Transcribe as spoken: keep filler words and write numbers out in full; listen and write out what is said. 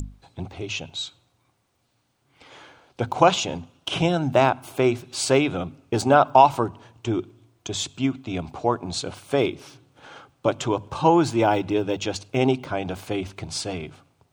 and patience. The question, can that faith save him, is not offered to dispute the importance of faith, but to oppose the idea that just any kind of faith can save.